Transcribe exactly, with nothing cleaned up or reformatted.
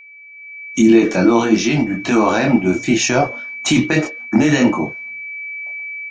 Il est à l'origine du théorème de Fischer-Tippett-Gnedenko.